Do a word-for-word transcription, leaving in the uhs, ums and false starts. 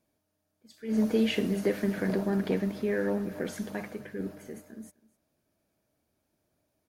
This presentation is different from the one given here only for symplectic root systems.